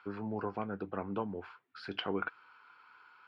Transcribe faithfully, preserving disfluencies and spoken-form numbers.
wmurowane do bram domów syczały